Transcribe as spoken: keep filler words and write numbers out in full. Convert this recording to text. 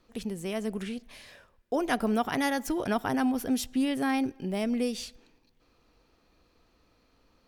Wirklich eine sehr, sehr gute Geschichte. Und dann kommt noch einer dazu, noch einer muss im Spiel sein, nämlich